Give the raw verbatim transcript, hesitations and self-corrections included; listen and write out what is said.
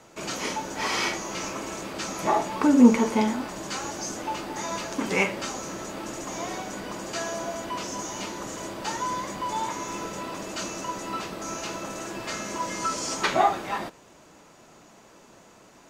Poi we can cut that out. Yeah.